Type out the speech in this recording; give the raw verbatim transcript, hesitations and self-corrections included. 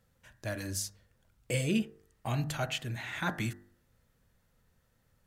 that is A, untouched and happy,